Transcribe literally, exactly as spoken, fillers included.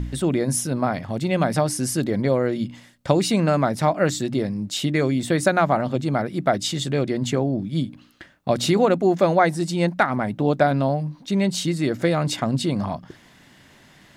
指数连四卖，今天买超 十四点六二亿，投信呢买超 二十点七六亿，所以三大法人合计买了 一百七十六点九五亿。哦，期货的部分外资今天大买多单哦，今天期指也非常强劲哈、哦。